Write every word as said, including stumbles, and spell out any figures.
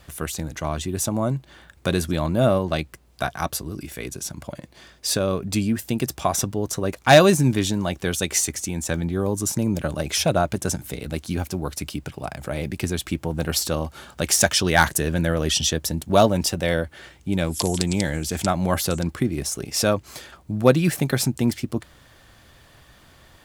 the first thing that draws you to someone. But as we all know, like, that absolutely fades at some point. So do you think it's possible to, like, I always envision like there's like sixty and seventy year olds listening that are like, shut up, it doesn't fade. Like, you have to work to keep it alive, right? Because there's people that are still like sexually active in their relationships and well into their, you know, golden years, if not more so than previously. So what do you think are some things people